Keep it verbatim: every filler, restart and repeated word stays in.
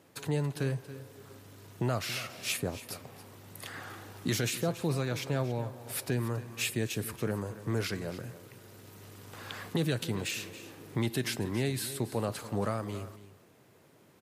dotknięty nasz świat i że światło zajaśniało w tym świecie, w którym my żyjemy. Nie w jakimś mitycznym miejscu ponad chmurami,